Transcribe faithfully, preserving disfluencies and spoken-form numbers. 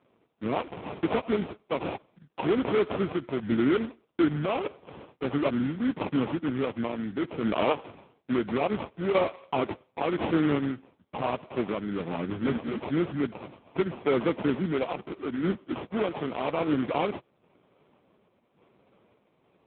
Ja? Ich habe nämlich das grundsätzliche Problem immer, dass ich am liebsten, das sieht sich auf meinem bisschen aus, mit Landspur als einzelnen Part programmiere. Also nicht, nicht mit fünf, sechs, sieben oder acht Spuren von Adern, nämlich eins.